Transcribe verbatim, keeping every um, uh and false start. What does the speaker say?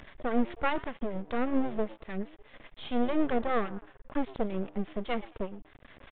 for in spite of his dumb resistance, she lingered on, questioning and suggesting.